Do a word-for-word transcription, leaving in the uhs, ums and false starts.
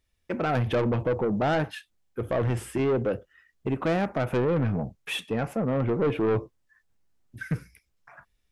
Quebrar, a gente joga Mortal Kombat, eu falo, receba. Ele, qual é, rapaz? Eu falei, meu irmão, tem essa não, jogo é jogo.